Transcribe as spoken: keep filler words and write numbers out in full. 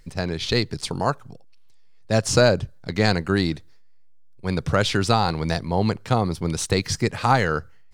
antenna's shape. It's remarkable. That said, again, agreed, when the pressure's on, when that moment comes, when the stakes get higher,